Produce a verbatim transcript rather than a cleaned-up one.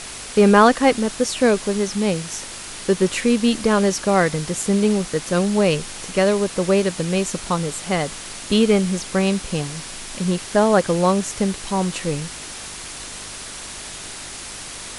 The Amalekite met the stroke with his mace, but the tree beat down his guard, and descending with its own weight, together with the weight of the mace upon his head, beat in his brain pan, and he fell like a long-stemmed palm tree.